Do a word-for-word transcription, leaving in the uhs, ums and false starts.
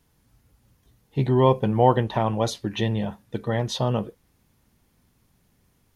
He grew up in Morgantown, West Virginia, the grandson of